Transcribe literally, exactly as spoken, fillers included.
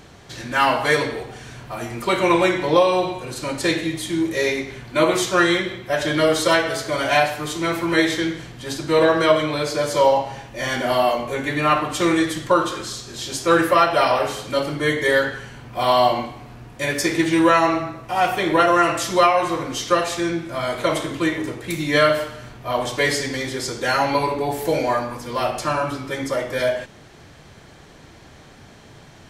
and now available. Uh, you can click on the link below and it's going to take you to a, another screen, actually another site that's going to ask for some information just to build our mailing list, that's all. And um, it'll give you an opportunity to purchase. It's just thirty-five dollars, nothing big there. Um, and it gives you around, I think, right around two hours of instruction. Uh, it comes complete with a P D F, uh, which basically means just a downloadable form with a lot of terms and things like that.